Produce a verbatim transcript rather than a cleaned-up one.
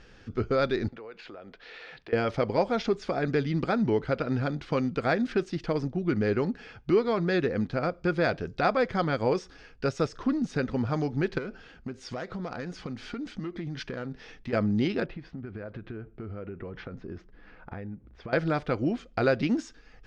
Behörde in Deutschland. Der Verbraucherschutzverein Berlin-Brandenburg hat anhand von dreiundvierzigtausend Google-Meldungen Bürger- und Meldeämter bewertet. Dabei kam heraus, dass das Kundenzentrum Hamburg-Mitte mit zwei Komma eins von fünf möglichen Sternen die am negativsten bewertete Behörde Deutschlands ist. Ein zweifelhafter Ruf, allerdings